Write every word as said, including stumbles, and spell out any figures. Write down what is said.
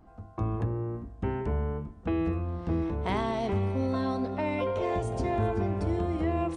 I've flown a custom into your